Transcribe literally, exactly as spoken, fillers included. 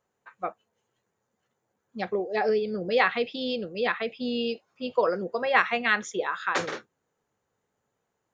แบบอยากรู้ ย เออ หนูไม่อยากให้พี่ หนูไม่อยากให้พี่ พี่โกรธ แล้วหนูก็ไม่อยากให้งานเสียอะค่ะ หนู